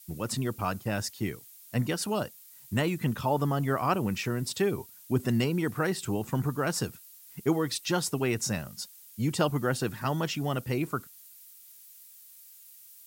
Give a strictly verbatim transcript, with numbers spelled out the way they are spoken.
what's in your podcast queue. And guess what? Now you can call them on your auto insurance too with the Name Your Price tool from Progressive. It works just the way it sounds. You tell Progressive how much you want to pay for.